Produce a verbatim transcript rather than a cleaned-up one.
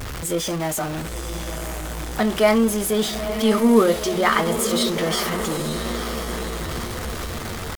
sich in der Sonne und gönnen Sie sich die Ruhe, die wir alle zwischendurch verdienen.